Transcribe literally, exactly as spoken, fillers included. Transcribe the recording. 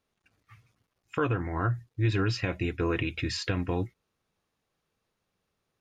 Furthermore, users have the ability to stumble